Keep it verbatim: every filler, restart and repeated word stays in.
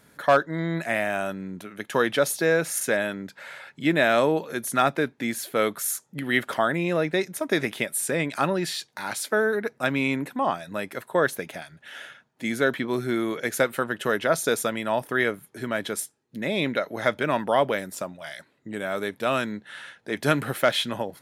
Carton and Victoria Justice, and you know, it's not that these folks, Reeve Carney, like they, it's not that they can't sing. Annalise Ashford, I mean, come on, like of course they can. These are people who, except for Victoria Justice, I mean, all three of whom I just named have been on Broadway in some way. You know, they've done they've done professional